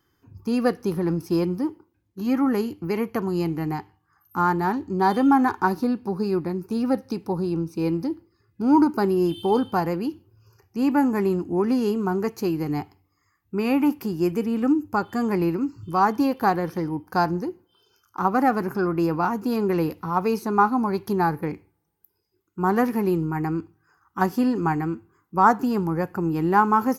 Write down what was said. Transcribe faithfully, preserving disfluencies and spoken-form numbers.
தீவர்த்திகளும் சேர்ந்து இருளை விரட்ட முயன்றன. ஆனால் நறுமண அகில் புகையுடன் தீவர்த்தி புகையும் சேர்ந்து மூடு பனியைப் போல் பரவி தீபங்களின் ஒளியை மங்கச் செய்தன. மேடைக்கு எதிரிலும் பக்கங்களிலும் வாத்தியக்காரர்கள் உட்கார்ந்து அவரவர்களுடைய வாத்தியங்களை ஆவேசமாக முழக்கினார்கள். மலர்களின் மனம், அகில் மனம், வாத்திய முழக்கம் எல்லாமாக